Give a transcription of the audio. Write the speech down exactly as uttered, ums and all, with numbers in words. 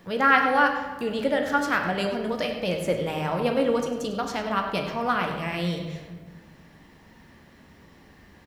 ไม่ได้เพราะว่าอยู่ดีก็เดินเข้าฉากมาเร็วคนนึกว่าตัวเองเปลี่ยนเสร็จแล้วยังไม่รู้ว่าจริงๆต้องใช้เวลาเปลี่ยนเท่าไหร่ไง